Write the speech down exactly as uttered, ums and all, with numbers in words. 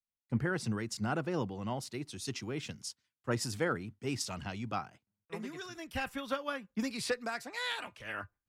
Comparison rates not available in all states or situations. Prices vary based on how you buy. And you really think Cat feels that way? You think he's sitting back saying, eh, I don't care?